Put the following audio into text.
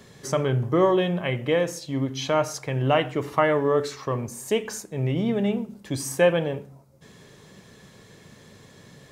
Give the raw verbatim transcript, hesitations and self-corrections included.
For example, in Berlin, I guess you just can light your fireworks from six in the evening to seven in